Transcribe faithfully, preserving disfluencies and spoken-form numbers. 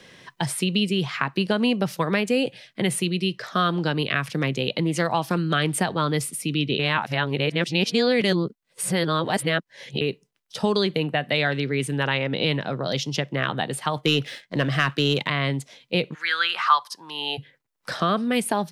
a C B D happy gummy before my date, and a C B D calm gummy after my date. And these are all from Mindset Wellness C B D. I totally think that they are the reason that I am in a relationship now that is healthy and I'm happy. And it really helped me calm myself